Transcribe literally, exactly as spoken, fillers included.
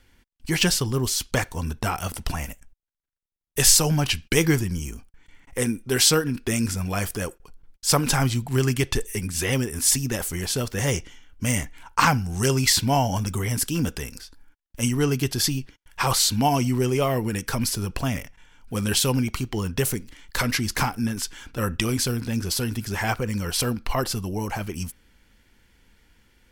You're just a little speck on the dot of the planet. It's so much bigger than you. And there's certain things in life that sometimes you really get to examine and see that for yourself, that, hey, man, I'm really small on the grand scheme of things. And you really get to see how small you really are when it comes to the planet. When there's so many people in different countries, continents that are doing certain things, or certain things are happening, or certain parts of the world haven't even